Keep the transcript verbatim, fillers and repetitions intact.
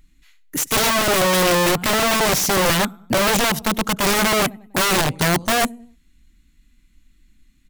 στείλαμε καλό ένα σήμα. Νομίζω αυτό το καταλάβαμε όλοι τότε.